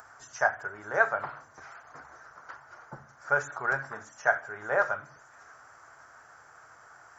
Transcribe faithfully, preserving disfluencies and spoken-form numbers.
chapter eleven, First Corinthians chapter eleven,